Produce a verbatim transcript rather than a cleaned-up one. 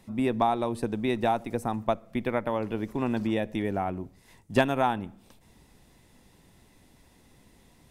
බිය බාල ඖෂධ බිය ජාතික සම්පත් පිට රටවලට විකුණන බිය ඇති වෙලාලු. ජනරානි